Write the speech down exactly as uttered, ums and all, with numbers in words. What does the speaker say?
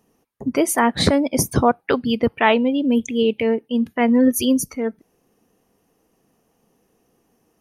This action is thought to be the primary mediator in phenelzine's therapy.